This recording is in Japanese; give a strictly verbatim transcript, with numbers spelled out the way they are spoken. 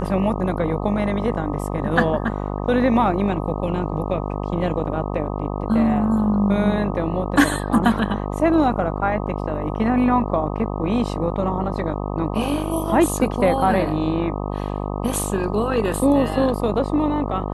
私思ってなんか横目で見てたんですけれど、それでまあ今のここなんか僕は気になることがあったよって言ってて、うーんって思ってたら、あのセドナから帰ってきたらいきなりなんか結構いい仕事の話がなんかえー、入ってきてすごい。彼に。え、すごいですそうそうね。そう、私もなんか